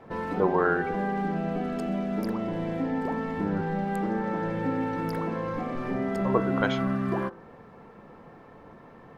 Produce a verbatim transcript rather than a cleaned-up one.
the word. Hmm. Oh, good question.